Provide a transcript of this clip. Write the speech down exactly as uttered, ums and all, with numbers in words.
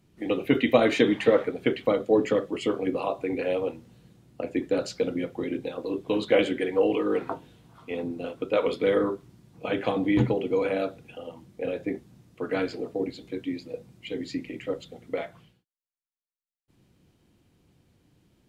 you know, the fifty-five Chevy truck and the fifty-five Ford truck were certainly the hot thing to have, and I think that's going to be upgraded now. Those, those guys are getting older, and and uh, but that was their icon vehicle to go have, um, and I think for guys in their forties and fifties, that Chevy C K truck is going to come back.